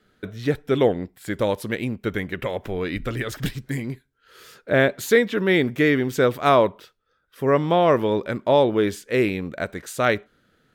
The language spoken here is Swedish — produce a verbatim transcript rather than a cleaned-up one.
Ett jättelångt citat som jag inte tänker ta på italiensk brytning. Uh, Saint Germain gave himself out for a marvel and always aimed at excite.